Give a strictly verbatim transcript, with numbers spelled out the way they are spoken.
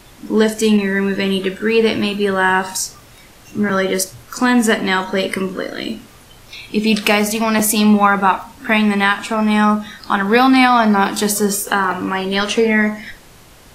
lifting or remove any debris that may be left, and really just cleanse that nail plate completely. If you guys do want to see more about preparing the natural nail on a real nail and not just this um, my nail trainer